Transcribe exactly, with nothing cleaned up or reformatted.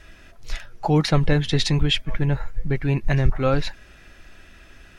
Codes sometimes distinguish between between an employee's